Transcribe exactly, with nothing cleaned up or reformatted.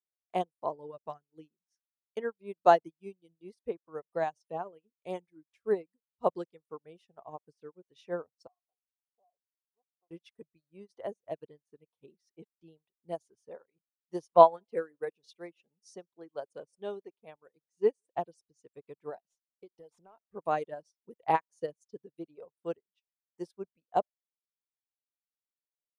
and follow up on leads. Interviewed by the Union newspaper of Grass Valley, Andrew Trigg, public information officer with the sheriff's office, said footage could be used as evidence in a case if deemed necessary. This voluntary registration simply lets us know the camera exists at a specific address. It does not provide us with access to the video footage. This would be up